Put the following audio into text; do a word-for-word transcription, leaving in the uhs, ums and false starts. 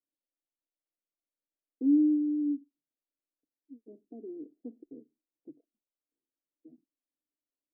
うーん、やっぱり、ホストとかね。